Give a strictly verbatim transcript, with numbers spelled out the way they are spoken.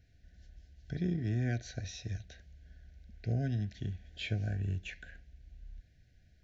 привет сосед тоненький человечек.